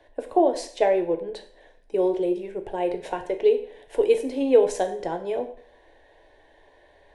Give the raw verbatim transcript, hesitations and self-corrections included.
"Of course, Jerry wouldn't," the old lady replied emphatically, "for isn't he your son Daniel?"